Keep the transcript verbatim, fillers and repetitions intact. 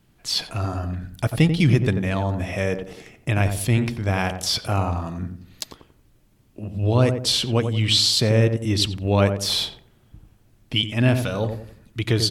um, I think you hit the nail on the head. And I think that um, what what you said is what the N F L, because